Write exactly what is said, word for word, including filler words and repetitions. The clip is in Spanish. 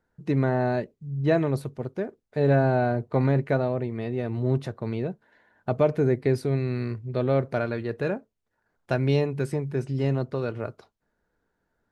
última ya no lo soporté. Era comer cada hora y media mucha comida. Aparte de que es un dolor para la billetera, también te sientes lleno todo el rato.